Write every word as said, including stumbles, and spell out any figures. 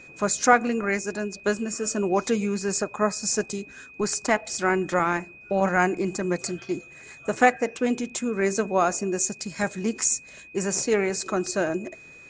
for struggling residents, businesses and water users across the city whose taps run dry or run intermittently. The fact that twenty-two reservoirs in the city have leaks is a serious concern.